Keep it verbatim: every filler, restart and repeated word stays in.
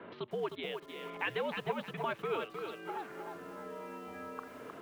support yet, and they were supposed to be my first.